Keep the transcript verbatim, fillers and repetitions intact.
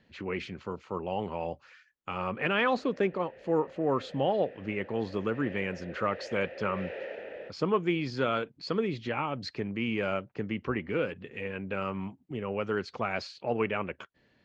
situation for for long haul. Um, and I also think for for small vehicles, delivery vans and trucks, that um, some of these uh, some of these jobs can be uh, can be pretty good. And um, you know, whether it's class all the way down to